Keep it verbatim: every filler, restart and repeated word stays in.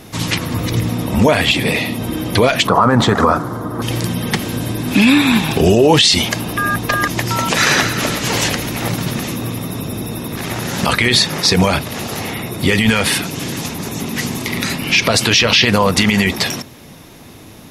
Moi, j'y vais. Toi, je te ramène chez toi. Mmh. Aussi. Marcus, c'est moi. Il y a du neuf. Je passe te chercher dans dix minutes.